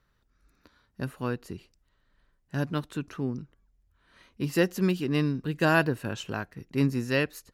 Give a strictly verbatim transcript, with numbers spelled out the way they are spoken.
Er freut sich. Er hat noch zu tun. Ich setze mich in den Brigadeverschlag, den sie selbst